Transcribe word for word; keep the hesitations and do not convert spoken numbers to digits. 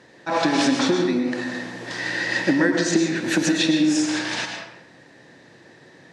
Doctors, including emergency physicians,